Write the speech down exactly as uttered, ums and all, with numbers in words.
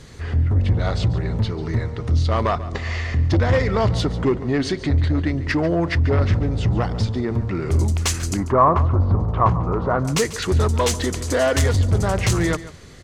Richard Astbury until the end of the summer. Today, lots of good music, including George Gershwin's Rhapsody in Blue. We dance with some tumblers and mix with a multifarious menagerie of